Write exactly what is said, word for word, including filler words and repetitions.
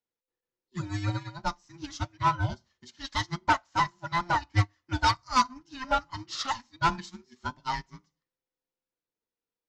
有的有的们到十年上班了，ich krieg gleich ne Backpfeife von der Maike, nur dass irgendjemand einen Scheiß in meine Stunde verbreitet.